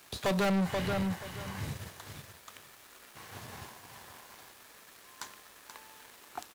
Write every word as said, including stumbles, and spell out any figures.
Spodem, spodem, spodem.